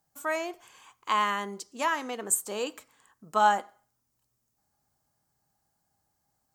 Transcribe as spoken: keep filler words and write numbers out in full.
afraid. And yeah, I made a mistake, but